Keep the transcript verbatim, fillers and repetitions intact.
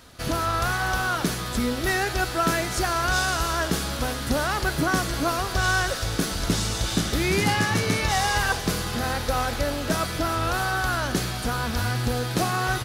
ฟ้าที่เหลือก็ปล่อยจานมันเผลอมันพลั้งของมัน